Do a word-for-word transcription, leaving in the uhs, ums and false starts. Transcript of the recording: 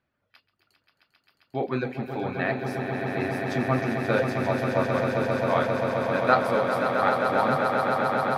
What we're looking for next is two hundred thirty multiplied by five. That's what